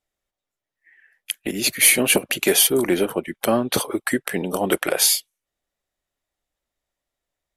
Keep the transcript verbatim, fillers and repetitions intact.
Les discussions sur Picasso ou les œuvres du peintre occupent une grande place.